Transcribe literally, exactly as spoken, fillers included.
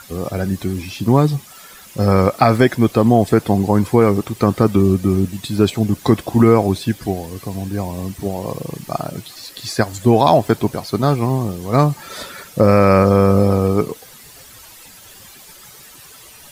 euh, à la mythologie chinoise, euh, avec notamment en fait encore une fois euh, tout un tas de, de d'utilisation de codes couleurs aussi pour euh, comment dire pour euh, bah, qui, qui servent d'aura en fait au personnage, hein, euh, voilà. Euh,